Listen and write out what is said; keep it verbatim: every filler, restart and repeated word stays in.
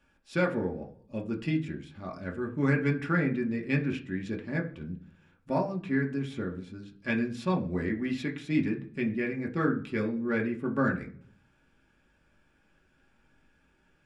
Several of the teachers, however, who had been trained in the industries at Hampton, volunteered their services, and in some way we succeeded in getting a third kiln ready for burning.